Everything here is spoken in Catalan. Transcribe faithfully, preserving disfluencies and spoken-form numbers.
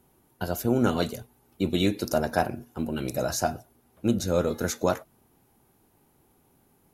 Agafeu una olla i bulliu tota la carn amb una mica de sal, mitja hora o tres quarts.